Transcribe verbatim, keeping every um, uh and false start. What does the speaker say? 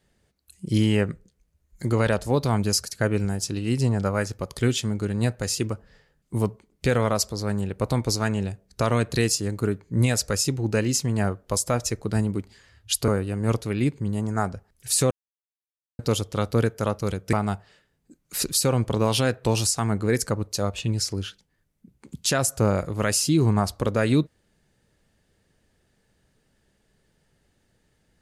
И говорят, вот вам, дескать, кабельное телевидение, давайте подключим. Я говорю, нет, спасибо. Вот первый раз позвонили, потом позвонили, второй, третий. Я говорю, нет, спасибо, удалите меня, поставьте куда-нибудь. Что, я мертвый лид, меня не надо. Все тоже тараторит, тараторит. И она все равно продолжает то же самое говорить, как будто тебя вообще не слышит. Часто в России у нас продают